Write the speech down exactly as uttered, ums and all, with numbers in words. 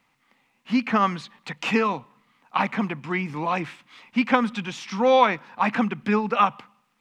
He comes to kill. I come to breathe life. He comes to destroy. I come to build up.